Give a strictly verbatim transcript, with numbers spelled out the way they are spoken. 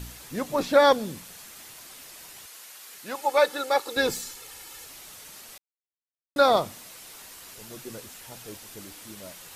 يبقوا شام، يبقوا بيت المقدس. ومدن إسحاق يتكلفين